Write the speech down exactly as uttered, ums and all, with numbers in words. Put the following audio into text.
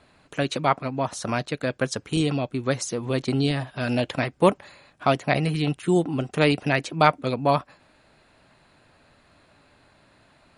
ផ្លូវច្បាប់របស់សមាជិកព្រឹទ្ធសភាមកពី West Virginia នៅថ្ងៃពុធហើយថ្ងៃនេះយើងជួបមន្ត្រីផ្នែកច្បាប់របស់